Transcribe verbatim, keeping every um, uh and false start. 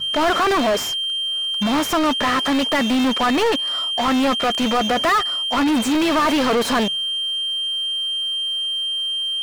पर्खनुहोस्, मसँग प्राथमिकता दिनुपर्ने अन्य प्रतिबद्धता अनि जिम्मेवारीहरू छन्।